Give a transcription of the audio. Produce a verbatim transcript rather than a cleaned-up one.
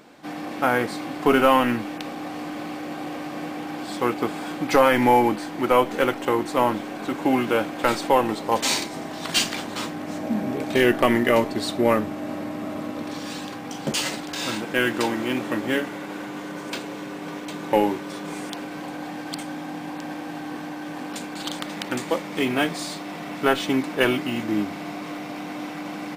I put it on sort of dry mode without electrodes on to cool the transformers off. The air coming out is warm, and the air going in from here cold. And what a nice flashing L E D.